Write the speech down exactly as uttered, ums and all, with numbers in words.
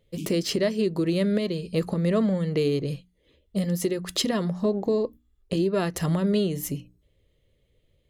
eteekire ahaiguru y'emeere ekomire omu ndeere enuzire kukira muhogo ei baatamu amaizi.